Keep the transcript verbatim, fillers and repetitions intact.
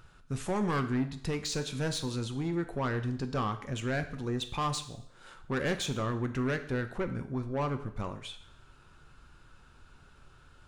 The former agreed to take such vessels as we required into dock as rapidly as possible, where Exodar would direct their equipment with water propellers.